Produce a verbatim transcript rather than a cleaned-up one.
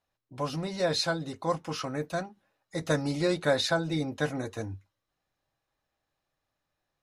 Bost mila esaldi corpus honetan eta milioika esaldi Interneten.